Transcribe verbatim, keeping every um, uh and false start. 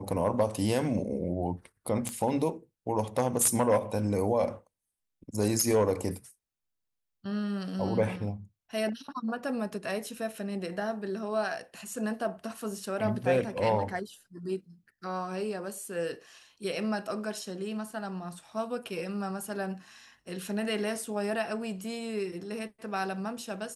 كانوا أربع أيام وكان في فندق، ورحتها بس مرة واحدة، اللي هو زي زيارة كده أو امم رحلة. هي دهب عامة ما تتقعدش فيها في فنادق. دهب اللي هو تحس ان انت بتحفظ الشوارع بتاعتها عجباك كأنك اه. عايش في بيتك. اه هي بس يا اما تأجر شاليه مثلا مع صحابك، يا اما مثلا الفنادق اللي هي صغيرة قوي دي اللي هي تبقى على الممشى بس.